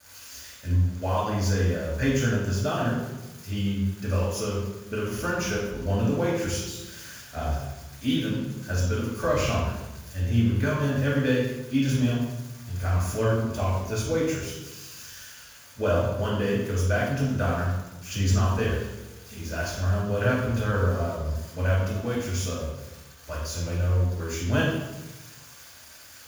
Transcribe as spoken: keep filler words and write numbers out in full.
And while he's a uh, patron at this diner, he develops a bit of a friendship with one of the waitresses. Uh, Even has a bit of a crush on her. And he would come in every day, eat his meal, and kind of flirt and talk with this waitress. Well, one day he goes back into the diner. She's not there. He's asking around what happened to her, uh, what happened to the waitress. Uh, like, somebody know where she went?